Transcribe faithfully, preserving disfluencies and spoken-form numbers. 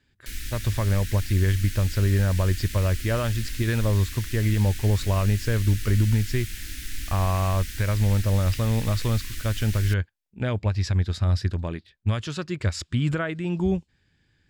sa to fakt neoplatí, vieš, byť tam celý deň a baliť si padáky. Ja dám vždycky jeden, dva zo skokty, ak idem okolo Slávnice v, pri Dubnici a teraz momentálne na, Sloven- na Slovensku skáčem, takže neoplatí sa mi to sám si to baliť. No a čo sa týka speedridingu,